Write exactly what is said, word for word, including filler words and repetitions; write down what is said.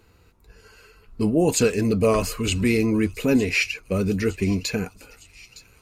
The water in the bath was being replenished by the dripping tap.